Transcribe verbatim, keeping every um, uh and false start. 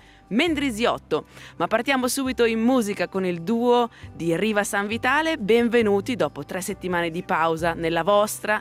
Mendrisiotto. Ma partiamo subito in musica con il duo di Riva San Vitale. Benvenuti dopo tre settimane di pausa nella vostra